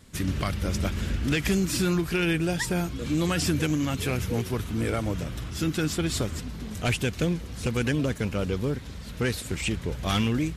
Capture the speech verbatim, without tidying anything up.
În partea asta. De când sunt lucrările astea, nu mai suntem în același confort cum eram odată. Suntem stresați. Așteptăm să vedem dacă într-adevăr, spre sfârșitul anului,